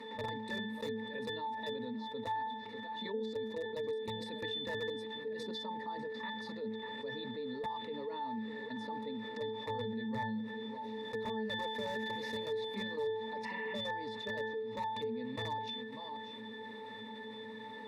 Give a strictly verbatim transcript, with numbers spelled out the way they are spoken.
but I don't think there's enough evidence for that. She also thought there was insufficient evidence that this was some kind of accident where he'd been larking around and something went horribly wrong. The coroner referred to the singer's funeral at Saint Mary's Church at Bocking in March.